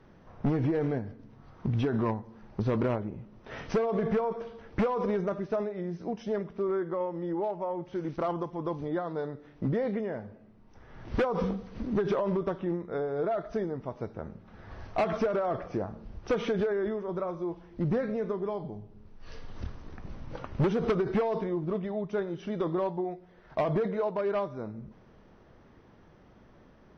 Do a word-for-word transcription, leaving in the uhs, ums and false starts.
Nie wiemy, gdzie go zabrali. Chcę, aby Piotr, Piotr jest napisany i z uczniem, który go miłował, czyli prawdopodobnie Janem, biegnie. Piotr, wiecie, on był takim reakcyjnym facetem. Akcja, reakcja. Coś się dzieje już od razu i biegnie do grobu. Wyszedł wtedy Piotr i drugi uczeń i szli do grobu, a biegli obaj razem.